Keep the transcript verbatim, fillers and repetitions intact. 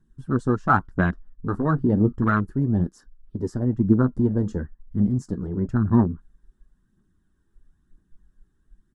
were so shocked that, before he had looked around three minutes, he decided to give up the adventure and instantly return home.